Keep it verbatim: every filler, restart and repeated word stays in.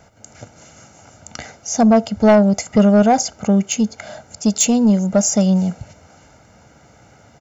собаки плавают в первый раз проучить в течении в бассейне